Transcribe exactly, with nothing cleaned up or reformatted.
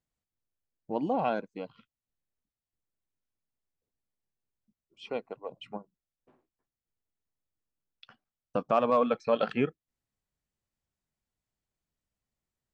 والله عارف يا أخي. مش فاكر بقى، مش مهم. طب تعالى بقى أقول لك سؤال أخير.